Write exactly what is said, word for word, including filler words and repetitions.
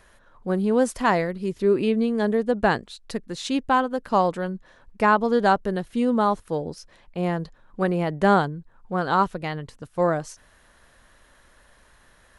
When he was tired, he threw Evening under the bench, took the sheep out of the cauldron, gobbled it up in a few mouthfuls, and, when he had done, went off again into the forest.